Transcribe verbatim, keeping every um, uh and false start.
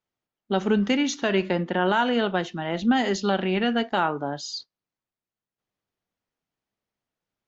La frontera històrica entre l'Alt i el Baix Maresme és la riera de Caldes.